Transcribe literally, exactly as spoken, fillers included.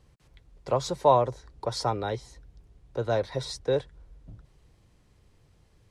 Dros y ffordd, gwasanaeth, byddai'r rhestr